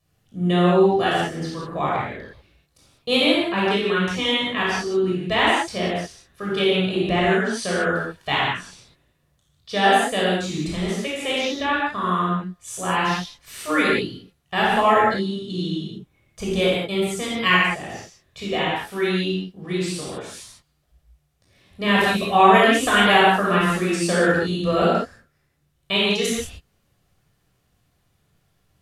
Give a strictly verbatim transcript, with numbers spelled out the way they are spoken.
No lessons required. In it, I give my ten absolutely best tips for getting a better serve fast. Just go to tennisfixation.com slash free, F R E E, to get instant access to that free resource. Now, if you've already signed up for my free serve ebook, and you just